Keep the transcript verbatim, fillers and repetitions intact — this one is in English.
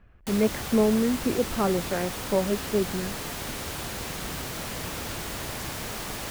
The next moment he apologized for his lateness.